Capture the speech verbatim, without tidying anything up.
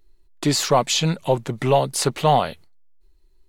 Disruption of the blood supply.